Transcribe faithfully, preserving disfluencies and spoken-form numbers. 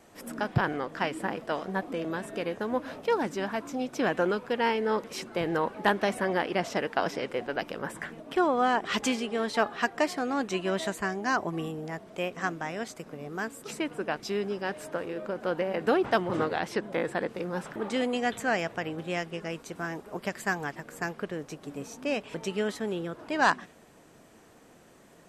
ふつかかんの開催となっていますけれども、今日がじゅうはちにちはどのくらいの出店の団体さんがいらっしゃるか教えていただけますか。今日ははちじぎょうしょ、はちかしょの事業所さんがお見えになって販売をしてくれます。季節がじゅうにがつということで、どういったものが出店されていますか。じゅうにがつはやっぱり売り上げが一番お客さんがたくさん来る時期でして、事業所によっては